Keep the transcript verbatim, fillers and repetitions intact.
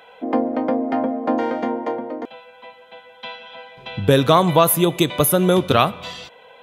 बेलगाम वासियों के पसंद में उतरा